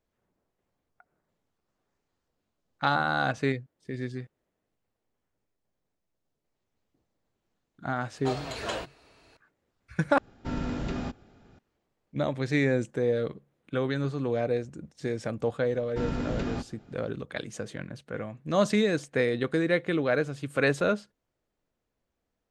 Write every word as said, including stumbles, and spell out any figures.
Ah, sí, sí, sí, sí. Ah, sí. No, pues sí, este, luego viendo esos lugares, se, se antoja ir a varios, a varios, sit- a varias localizaciones, pero no, sí, este, yo que diría que lugares así fresas.